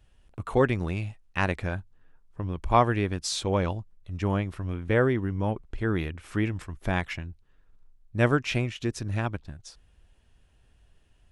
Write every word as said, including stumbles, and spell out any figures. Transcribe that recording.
Accordingly, Attica, from the poverty of its soil, enjoying from a very remote period freedom from faction, never changed its inhabitants.